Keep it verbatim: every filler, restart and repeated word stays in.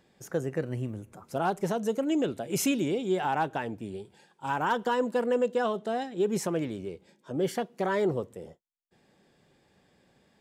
اس کا ذکر نہیں ملتا، صراحت کے ساتھ ذکر نہیں ملتا، اسی لیے یہ آراء قائم کی گئی۔ آراء قائم کرنے میں کیا ہوتا ہے یہ بھی سمجھ لیجئے، ہمیشہ کرائن ہوتے ہیں،